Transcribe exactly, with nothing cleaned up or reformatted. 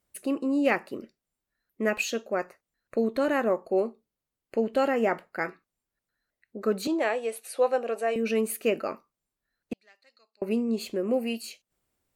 i nijakim. Na przykład półtora roku, półtora jabłka. Godzina jest słowem rodzaju żeńskiego i dlatego powinniśmy mówić